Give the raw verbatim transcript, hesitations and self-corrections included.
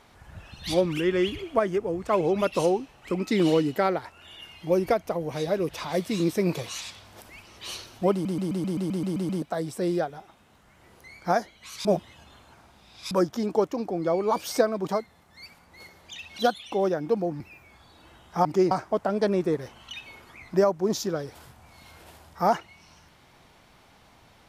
我唔理你威脅澳洲好乜都好，總之我而家嗱，我而家就係喺度踩呢個星期，我哋第四日啦，係我未見過中共有粒聲都冇出，一個人都冇嚇唔見啊！我等緊你哋嚟，你有本事嚟嚇！